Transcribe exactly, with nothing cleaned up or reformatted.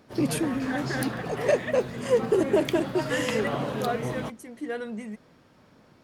Hiç Bu akşam için planım dizi